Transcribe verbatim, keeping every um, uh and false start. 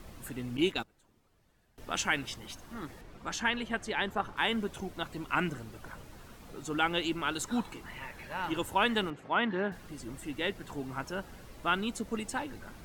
Für den Megabetrug? Wahrscheinlich nicht. Hm. Wahrscheinlich hat sie einfach einen Betrug nach dem anderen begangen. Solange eben alles gut ging. Ja, klar. Ihre Freundinnen und Freunde, die sie um viel Geld betrogen hatte, waren nie zur Polizei gegangen.